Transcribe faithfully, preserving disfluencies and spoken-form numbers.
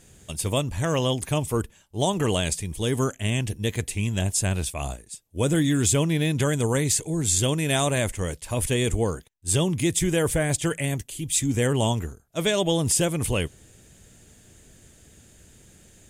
Of unparalleled comfort, longer-lasting flavor, and nicotine that satisfies. Whether you're zoning in during the race or zoning out after a tough day at work, Zone gets you there faster and keeps you there longer. Available in seven flavors.